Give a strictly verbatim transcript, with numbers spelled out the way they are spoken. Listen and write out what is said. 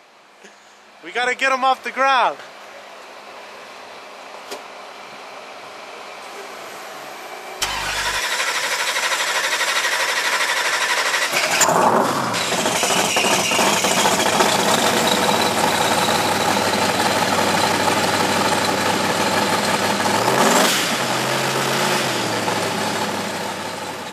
We gotta get him off the ground.